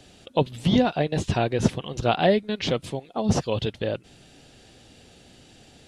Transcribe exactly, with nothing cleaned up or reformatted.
ob wir eines Tages von unserer eigenen Schöpfung ausgerottet werden.